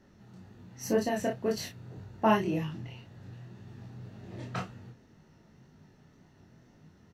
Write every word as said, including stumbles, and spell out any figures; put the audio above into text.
सोचा सब कुछ पा लिया हमने।